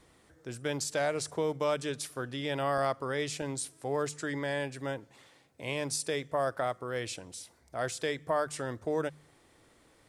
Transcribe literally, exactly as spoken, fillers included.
There's been status quo budgets for D N R operations, forestry management, and state park operations. Our state parks are important.